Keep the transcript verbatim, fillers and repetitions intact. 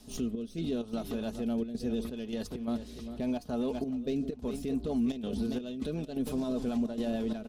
sus bolsillos. La Federación Abulense de Hostelería estima que han gastado un veinte por ciento menos. Desde el Ayuntamiento han informado que la muralla de Ávila